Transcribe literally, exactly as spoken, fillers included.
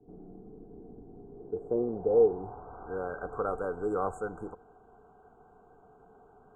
The same day uh, I put out that video, all of a sudden people